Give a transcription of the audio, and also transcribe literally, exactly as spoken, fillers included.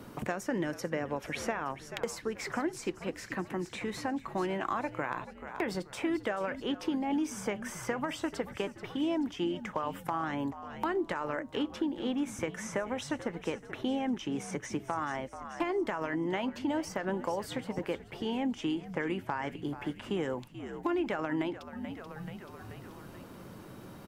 Thousand notes available for sale. This week's currency picks come from Tucson Coin and Autograph. There's a two dollar eighteen ninety-six silver certificate P M G twelve fine, one dollar eighteen eighty-six silver certificate P M G sixty-five, ten dollars nineteen oh seven gold certificate P M G thirty-five E P Q, twenty dollars nineteen